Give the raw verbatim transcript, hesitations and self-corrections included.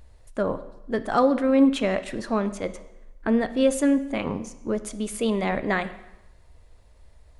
thought that the old ruined church was haunted, and that fearsome things were to be seen there at night.